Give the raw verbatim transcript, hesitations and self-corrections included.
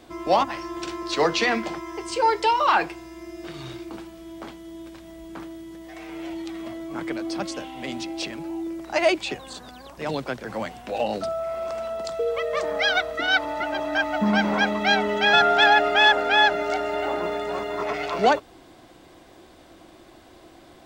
Why? It's your chimp. It's your dog. I'm not gonna touch that mangy chimp. I hate chimps. They all look like they're going bald. What?